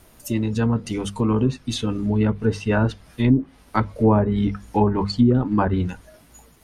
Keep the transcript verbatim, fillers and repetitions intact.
Tienen llamativos colores y son muy apreciadas en acuariología marina.